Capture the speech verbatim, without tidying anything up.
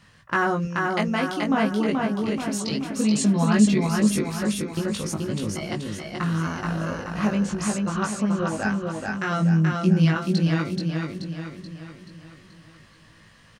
Um, um, and making and my water more interesting, putting some lime juice or fresh fruit or something in there, uh, having some having sparkling water um, um, in the afternoon.